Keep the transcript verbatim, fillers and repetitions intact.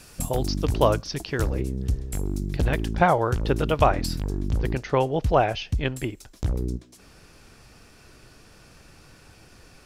holds the plug securely. Connect power to the device. The control will flash and beep.